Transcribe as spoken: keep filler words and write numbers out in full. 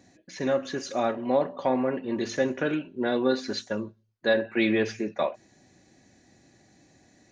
Synapses are more common in the central nervous system than previously thought.